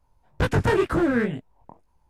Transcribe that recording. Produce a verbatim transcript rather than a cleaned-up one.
Patatarikul!